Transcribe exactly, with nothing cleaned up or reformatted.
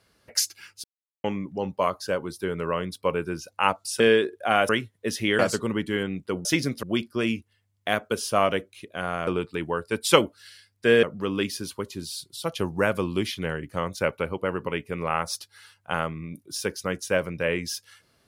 next. So one, one box set was doing the rounds, but it is absolutely uh, three is here. Yes. Uh, they're going to be doing the season three weekly episodic, uh, absolutely worth it. So the releases, which is such a revolutionary concept. I hope everybody can last um, six nights, seven days.